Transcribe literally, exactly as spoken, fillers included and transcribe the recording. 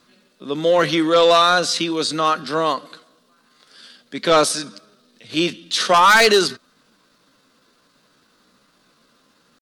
the more he realized he was not drunk. Because he tried his